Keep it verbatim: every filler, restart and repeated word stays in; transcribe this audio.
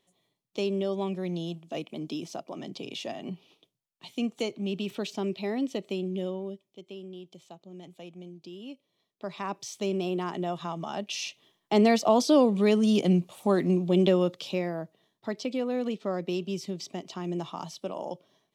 they no longer need vitamin D supplementation. I think that maybe for some parents, if they know that they need to supplement vitamin D, perhaps they may not know how much. And there's also a really important window of care, particularly for our babies who've spent time in the hospital.